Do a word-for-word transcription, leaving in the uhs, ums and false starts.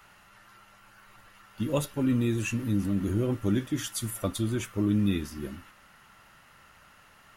Die Ostpolynesischen Inseln gehören politisch zu Französisch-Polynesien.